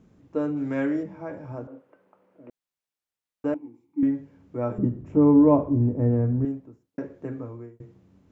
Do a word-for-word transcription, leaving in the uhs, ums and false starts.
Then Mary hid her then he screamed while he threw rocks in an attempt to scare them away.